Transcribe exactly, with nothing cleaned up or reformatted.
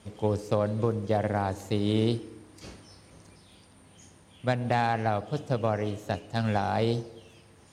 กุศลบุญญาราศีบรรดาเหล่าพุทธบริษัททั้งหลาย